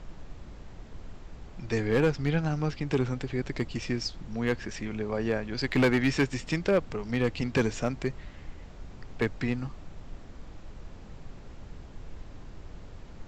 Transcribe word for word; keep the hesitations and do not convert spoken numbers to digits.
De veras, mira nada más que interesante. Fíjate que aquí sí es muy accesible. Vaya, yo sé que la divisa es distinta, pero mira qué interesante. Pepino.